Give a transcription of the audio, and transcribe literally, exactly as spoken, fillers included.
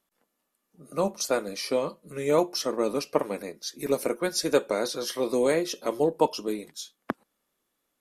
No obstant això, no hi ha observadors permanents, i la freqüència de pas es redueix a molt pocs veïns.